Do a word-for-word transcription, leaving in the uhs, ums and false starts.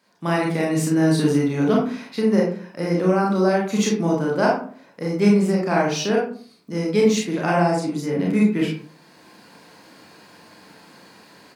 malikanesinden söz ediyordum. Şimdi e, Lorandolar Küçük Moda'da e, denize karşı e, geniş bir arazi üzerine büyük bir